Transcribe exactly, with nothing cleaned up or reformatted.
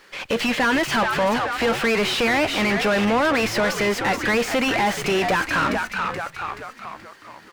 If you found this helpful, feel free to share it and enjoy more resources at grace city s d dot com.